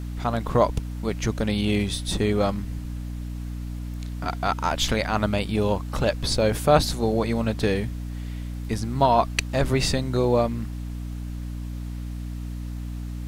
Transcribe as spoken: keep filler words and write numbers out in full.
pan and crop, which you're going to use to um, a actually animate your clip. So first of all, what you want to do is mark every single um,